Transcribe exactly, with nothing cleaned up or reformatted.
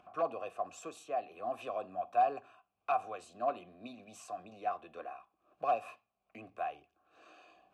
Un plan de réforme sociale et environnementale avoisinant les mille huit cents milliards de dollars. Bref, une paille.